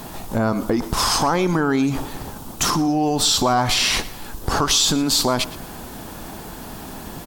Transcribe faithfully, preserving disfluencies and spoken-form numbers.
um, a primary tool slash person slash